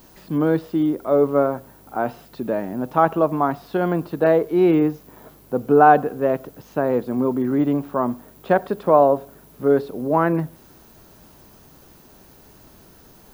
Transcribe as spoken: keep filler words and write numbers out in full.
mercy over us today. And the title of my sermon today is The Blood That Saves. And we'll be reading from chapter twelve, verse one